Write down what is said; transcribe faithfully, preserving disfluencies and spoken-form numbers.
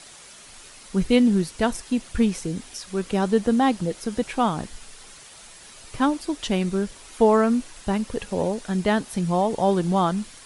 within whose dusky precincts were gathered the magnates of the tribe. Council chamber, forum, banquet hall, and dancing hall all in one,